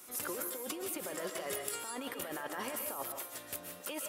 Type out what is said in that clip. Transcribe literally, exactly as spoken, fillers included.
को सोडियम से बदलकर पानी को बनाता है सॉफ्ट। इस